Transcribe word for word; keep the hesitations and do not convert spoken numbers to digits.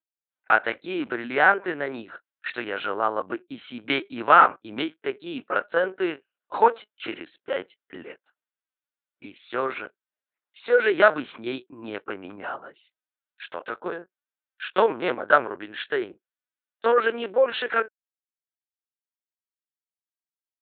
А такие бриллианты на них, что я желала бы и себе, и вам иметь такие проценты хоть через пять лет. И все же, все же я бы с ней не поменялась. Что такое? Что мне, мадам Рубинштейн? Тоже не больше, как